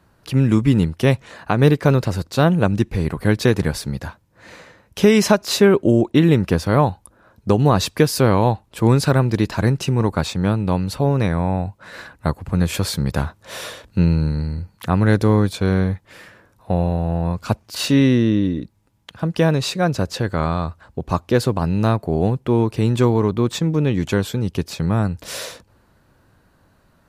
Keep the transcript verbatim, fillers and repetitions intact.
김루비님께 아메리카노 다섯 잔 람디페이로 결제해드렸습니다. 케이 사칠오일님께서요. 너무 아쉽겠어요. 좋은 사람들이 다른 팀으로 가시면 너무 서운해요. 라고 보내주셨습니다. 음, 아무래도 이제, 어, 같이 함께하는 시간 자체가 뭐 밖에서 만나고 또 개인적으로도 친분을 유지할 수는 있겠지만,